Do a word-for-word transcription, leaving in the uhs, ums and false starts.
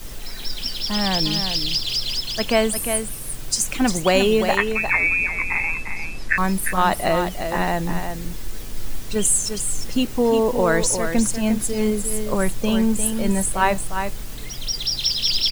Um, um like as like as just kind of wave, kind of wave onslaught, onslaught of um, um just just people, people or circumstances or, circumstances or things, or things in this life life